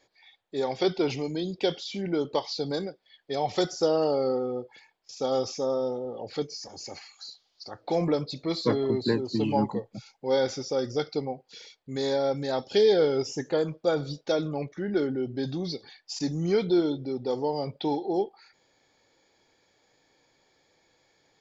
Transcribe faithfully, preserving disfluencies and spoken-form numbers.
Et en fait, je me mets une capsule par semaine. Et en fait, ça, euh, ça, ça, en fait, ça, ça, ça comble un petit peu Ça ce, ce, complète, ce oui, je manque, quoi. comprends. Ouais, c'est ça, exactement. Mais, euh, mais après, euh, c'est quand même pas vital non plus, le, le B douze. C'est mieux de, de- d'avoir un taux haut.